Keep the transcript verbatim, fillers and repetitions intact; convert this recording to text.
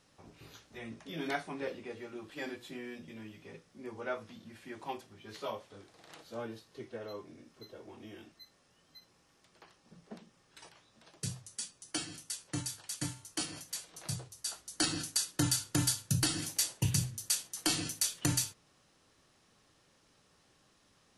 then, you know, and that's from that you get your little piano tune, you know, you get, you know, whatever beat you feel comfortable with yourself. So, so I'll just take that out and put that one in.